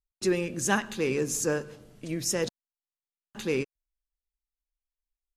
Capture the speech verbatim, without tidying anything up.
doing exactly as uh, you said. Exactly.